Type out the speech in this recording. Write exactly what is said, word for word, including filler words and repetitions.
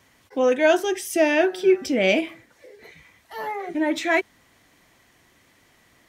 Well, the girls look so cute today. And I tried